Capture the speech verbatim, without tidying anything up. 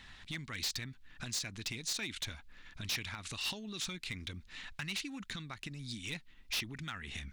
He embraced him and said that he had saved her and should have the whole of her kingdom, and if he would come back in a year, she would marry him.